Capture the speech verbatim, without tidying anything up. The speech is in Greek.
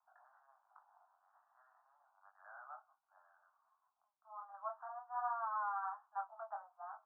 Λοιπόν, εγώ θα έλεγα να ακούμε τα παιδιά.